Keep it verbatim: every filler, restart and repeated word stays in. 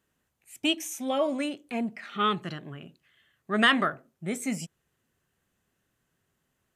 Speak slowly and confidently. Remember, this is